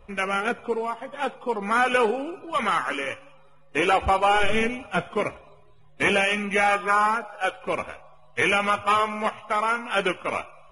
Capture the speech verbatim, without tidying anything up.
عندما أذكر واحد أذكر ما له وما عليه، إلى فضائل أذكرها، إلى إنجازات أذكرها، إلى مقام محترم أذكره.